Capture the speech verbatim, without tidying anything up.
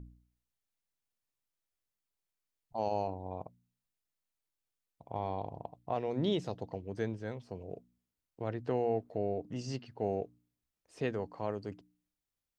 ああ、ああ、あの、ニーサとかも全然、その、割と、こう、一時期こう、制度が変わるとき